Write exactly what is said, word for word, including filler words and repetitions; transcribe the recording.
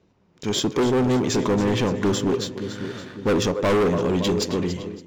Your superhero name is a combination of those words. What is your power and origin story?